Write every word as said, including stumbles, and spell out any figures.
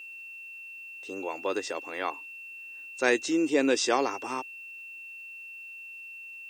听广播的小朋友，在今天的小喇叭